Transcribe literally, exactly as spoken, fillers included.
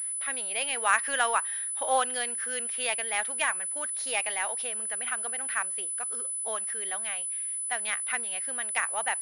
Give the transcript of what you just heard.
ทำอย่างงี้ได้ไงวะคือเราอะโอนเงินคืนเคลียร์กันแล้วทุกอย่างมันพูดเคลียร์กันแล้วโอเคมึงจะไม่ทำก็ไม่ต้องทำสิก็คือโอนคืนแล้วไงแต่เนี่ยทำอย่างเงี้ยคือมันกะว่าแบบ